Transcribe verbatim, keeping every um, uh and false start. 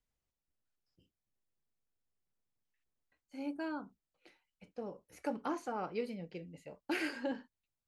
それが、えっと、しかも朝よじに起きるんですよ。